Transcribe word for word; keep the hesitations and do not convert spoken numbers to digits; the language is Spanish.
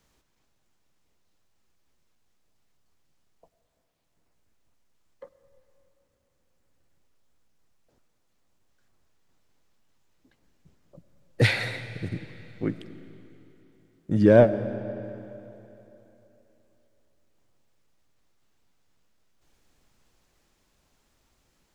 Uy, ya.